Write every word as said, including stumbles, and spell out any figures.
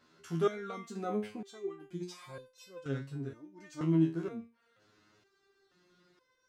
두 달 남짓 남은 평창올림픽이 잘 치러져야 할 텐데요. 우리 젊은이들은